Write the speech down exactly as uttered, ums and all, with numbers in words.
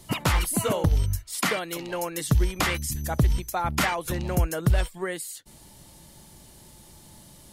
I'm so stunning on this remix. Got fifty-five thousand on the left wrist.